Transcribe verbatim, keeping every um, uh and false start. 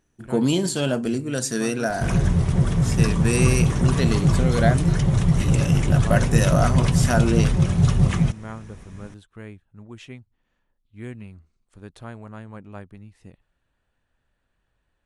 Al comienzo de la película se ve la, se ve un televisor grande y en la parte de abajo sale Walking round of her mother's grave and wishing, yearning for the time when I might lie beneath it.